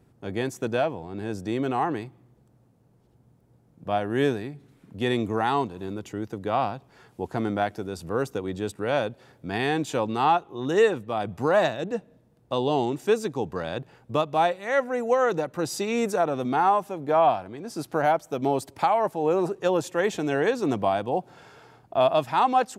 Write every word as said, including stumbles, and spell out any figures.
against the devil and his demon army by really getting grounded in the truth of God. Well, coming back to this verse that we just read, man shall not live by bread alone, physical bread, but by every word that proceeds out of the mouth of God. I mean, this is perhaps the most powerful il illustration there is in the Bible uh, of how much